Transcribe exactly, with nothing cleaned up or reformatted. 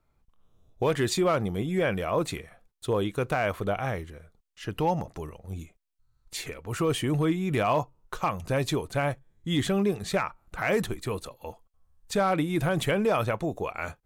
我只希望你们医院了解，做一个大夫的爱人是多么不容易。且不说巡回医疗、抗灾救灾，一声令下，抬腿就走，家里一摊全撂下不管，